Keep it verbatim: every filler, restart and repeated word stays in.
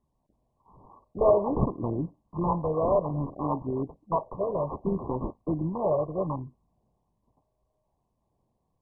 More recently, Glenda Rawlin has argued that Taylor's thesis ignored women.